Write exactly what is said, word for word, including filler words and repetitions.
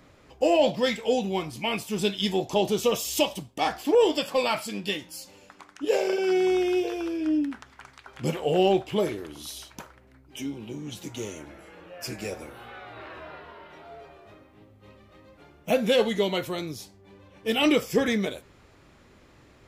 All great old ones, monsters, and evil cultists are sucked back through the collapsing gates. Yay! But all players do lose the game together. And there we go, my friends. In under thirty minutes.